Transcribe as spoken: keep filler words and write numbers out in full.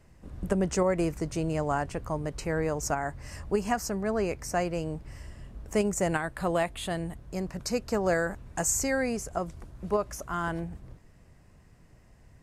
the majority of the genealogical materials are. We have some really exciting things in our collection, in particular a series of books on